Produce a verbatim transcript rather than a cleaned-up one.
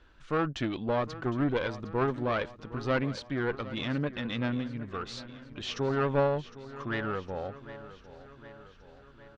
Referred to lauds Garuda as the bird of life, the presiding spirit of the animate and inanimate universe, destroyer of all, creator of all.